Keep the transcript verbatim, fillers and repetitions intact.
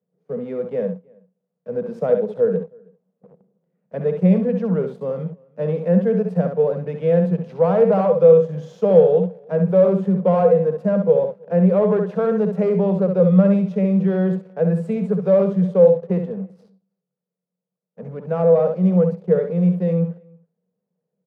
from you again." And the disciples heard it. And they came to Jerusalem, and he entered the temple and began to drive out those who sold and those who bought in the temple. And he overturned the tables of the money changers and the seats of those who sold pigeons. And he would not allow anyone to carry anything